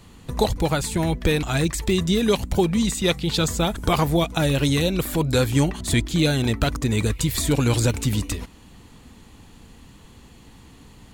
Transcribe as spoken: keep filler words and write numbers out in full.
La corporation peine à expédier leurs produits ici à Kinshasa par voie aérienne, faute d'avion, ce qui a un impact négatif sur leurs activités.